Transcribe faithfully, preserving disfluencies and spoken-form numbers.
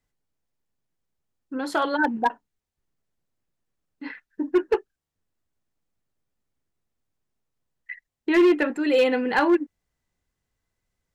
ما شاء الله هتضحك. يوني انت بتقول ايه؟ انا من اول